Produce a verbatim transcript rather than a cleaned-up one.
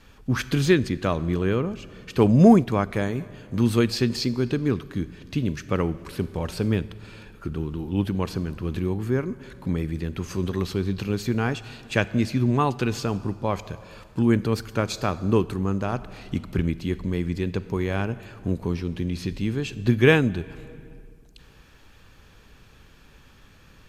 Os trezentos e tal mil euros estão muito aquém dos oitocentos e cinquenta mil que tínhamos para, o, por exemplo, o orçamento, do, do último orçamento do anterior governo. Como é evidente, o Fundo de Relações Internacionais já tinha sido uma alteração proposta pelo então Secretário de Estado noutro mandato e que permitia, como é evidente, apoiar um conjunto de iniciativas de grande